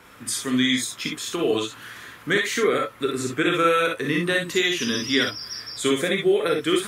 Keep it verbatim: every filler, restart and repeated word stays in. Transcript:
it's from these cheap stores, make sure that there's a bit of a, an indentation in here. So if any water does